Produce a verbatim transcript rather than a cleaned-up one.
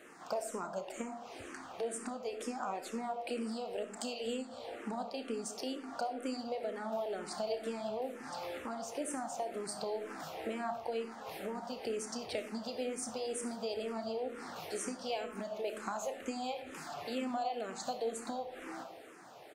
का स्वागत है। दोस्तों देखिए, आज मैं आपके लिए व्रत के लिए बहुत ही टेस्टी कम तेल में बना हुआ नाश्ता लेके आई हूँ और इसके साथ साथ दोस्तों मैं आपको एक बहुत ही टेस्टी चटनी की भी रेसिपी इसमें देने वाली हूँ, जिसे कि आप व्रत में खा सकते हैं। ये हमारा नाश्ता दोस्तों